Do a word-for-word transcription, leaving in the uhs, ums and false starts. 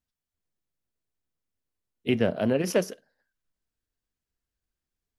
ايه ده؟ انا لسه س...